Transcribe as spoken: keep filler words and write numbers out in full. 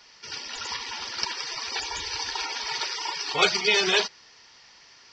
Once again, that's